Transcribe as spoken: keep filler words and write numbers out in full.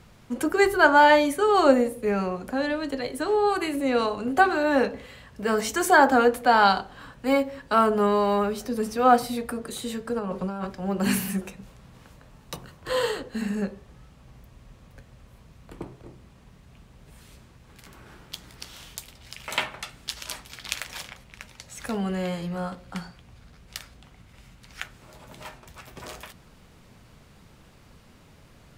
特別な場合、そうですよ。食べる分じゃない。そうですよ。多分、一皿食べてた、ね、あのー、人たちは主食、主食なのかなと思ったんですけど。しかもね、今、あ、